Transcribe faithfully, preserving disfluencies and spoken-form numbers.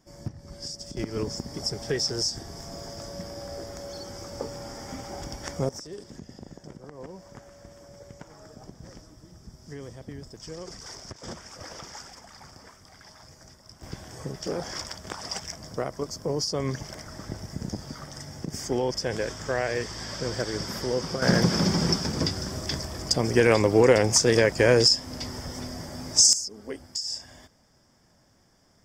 Just a few little bits and pieces. That's it. Overall, really happy with the job. And the wrap looks awesome. The floor turned out great. Really happy with the floor plan. Time to get it on the water and see how it goes.